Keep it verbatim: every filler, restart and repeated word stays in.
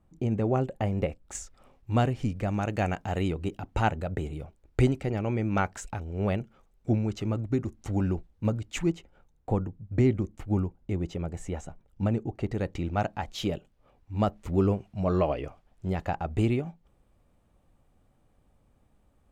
In the World Index mar higa mar gana ariyo gi apar gabiriyo, piny Kenya nomi marks ang'wen kuom weche mag bedo thuolo mag chwech kod bedo thuolo e weche mag siasa. Mane okete ratil mar achiel ma thuolo moloyo nyaka abiriyo.